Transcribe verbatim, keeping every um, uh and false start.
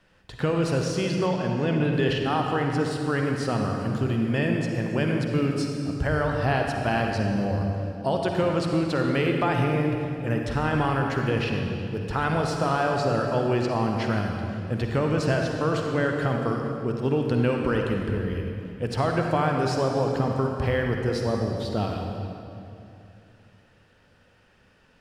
Tecovas has seasonal and limited edition offerings this spring and summer, including men's and women's boots, apparel, hats, bags, and more. All Tecovas boots are made by hand in a time-honored tradition, with timeless styles that are always on trend. And Tecovas has first wear comfort with little to no break-in period. It's hard to find this level of comfort paired with this level of style.